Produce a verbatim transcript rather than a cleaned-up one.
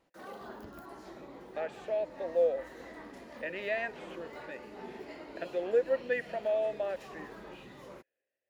I sought the Lord, and he answered me, and delivered me from all my fears.